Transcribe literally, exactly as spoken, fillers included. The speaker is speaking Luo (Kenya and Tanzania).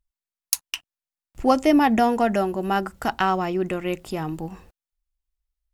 Puothe madongo dongo mag kahawa yudore Kiambu.